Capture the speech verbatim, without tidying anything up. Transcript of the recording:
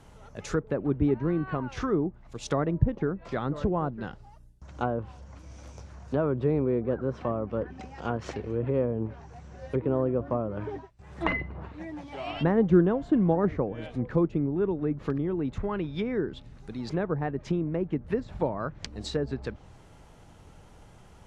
A trip that would be a dream come true for starting pitcher John Sawadna. I've never dreamed we would get this far, but I see we're here and we can only go farther. Manager Nelson Marshall has been coaching Little League for nearly twenty years, but he's never had a team make it this far and says it's a